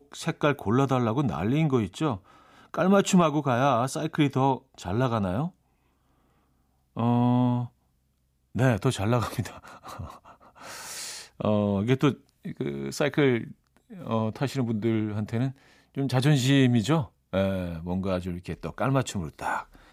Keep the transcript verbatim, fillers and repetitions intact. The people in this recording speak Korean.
색깔 골라달라고 난리인 거 있죠? 깔맞춤하고 가야 사이클이 더 잘 나가나요? 어, 네, 더 잘 나갑니다. 어, 이게 또, 그, 사이클, 어, 타시는 분들한테는 좀 자존심이죠? 예, 뭔가 좀 이렇게 또 깔맞춤으로 딱